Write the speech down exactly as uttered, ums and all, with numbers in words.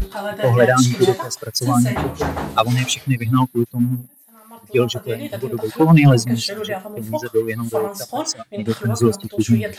pohledání a zpracování a on je všechny vyhnal kvůli tomu, viděl, že to je nebo dobrý kolonialismus, že peníze jdou jenom do kapace a do zlosti kužník.